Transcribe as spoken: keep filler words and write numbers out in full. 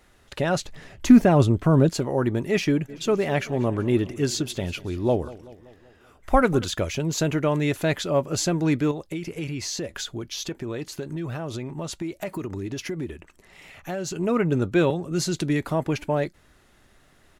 two thousand permits have already been issued, so the actual number needed is substantially lower. Part of the discussion centered on the effects of Assembly Bill eight eighty-six, which stipulates that new housing must be equitably distributed. As noted in the bill, this is to be accomplished by